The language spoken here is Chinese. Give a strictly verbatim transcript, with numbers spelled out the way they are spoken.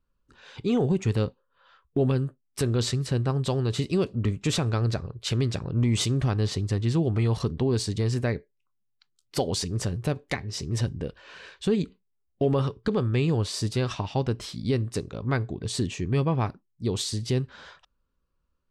因为我会觉得我们整个行程当中呢，其实因为旅就像刚刚讲前面讲的旅行团的行程，其实我们有很多的时间是在走行程，在赶行程的，所以我们根本没有时间好好的体验整个曼谷的市区，没有办法有时间